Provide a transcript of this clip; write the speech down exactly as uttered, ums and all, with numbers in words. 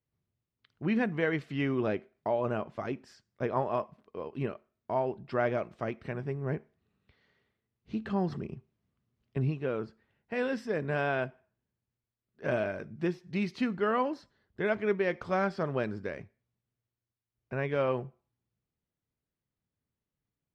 we've had very few like all and out fights, like all out, you know, all drag out fight kind of thing, right? He calls me and he goes, "Hey, listen, uh, uh, this these two girls, they're not going to be at class on Wednesday." And I go,